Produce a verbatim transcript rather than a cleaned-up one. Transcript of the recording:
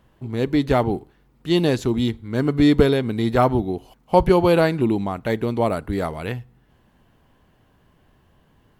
မဲပေးကြဖို့ပြင်းနေဆိုပြီးမဲမပေးဘဲလဲမနေကြဖို့ကိုဟောပြောပွဲတိုင်းလိုလိုမှာတိုက်တွန်းသွားတာတွေ့ရပါတယ်